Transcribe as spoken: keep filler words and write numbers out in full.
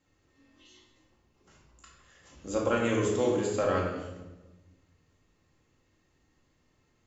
забронируй стол в ресторане